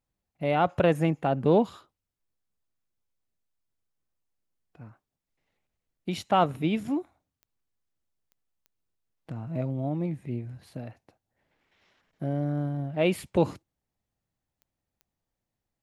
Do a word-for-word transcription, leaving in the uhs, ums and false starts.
É apresentador? Tá. Está vivo? Tá. É um homem vivo, certo. Ah, é espor...